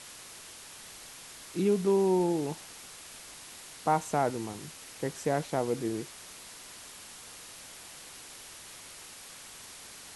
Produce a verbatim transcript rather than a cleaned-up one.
E o do passado, mano? O que é que você achava dele?